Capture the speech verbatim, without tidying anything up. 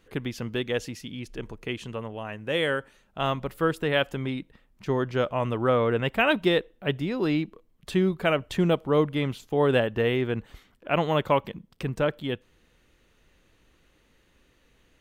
Could be some big S E C East implications on the line there. Um, but first they have to meet Georgia on the road, and they kind of get, ideally, two kind of tune-up road games for that, Dave. And I don't want to call Kentucky a